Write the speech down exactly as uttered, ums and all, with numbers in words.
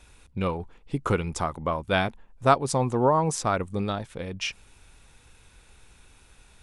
No, he couldn't talk about that. That was on the wrong side of the knife edge.